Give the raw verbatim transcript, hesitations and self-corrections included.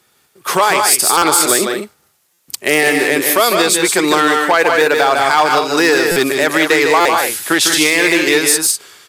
Christ, honestly. And, and from this, we can learn quite a bit about how to live in everyday life. Christianity is